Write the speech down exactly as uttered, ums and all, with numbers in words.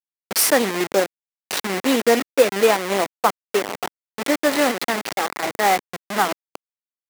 剩余的体力跟电量没有放掉吧。我觉得这就很像小孩在很老